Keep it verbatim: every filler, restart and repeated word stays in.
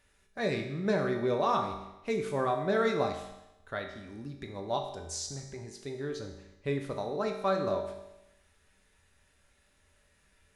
"Hey, merry will I! Hey for a merry life!" cried he, leaping aloft and snapping his fingers, and hey for the life I love!